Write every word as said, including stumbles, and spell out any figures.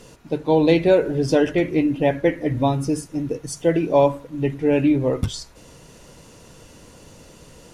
The collator resulted in rapid advances in the study of literary works.